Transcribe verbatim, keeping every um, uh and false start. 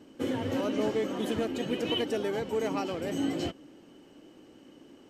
और लोग एक दूसरे से चिप चिप के चले हुए, बुरे हाल हो रहे हैं।